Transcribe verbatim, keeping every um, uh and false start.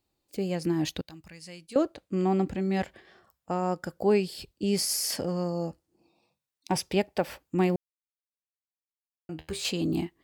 Я знаю, что там произойдет, но, например, а, какой из э, аспектов моего допущения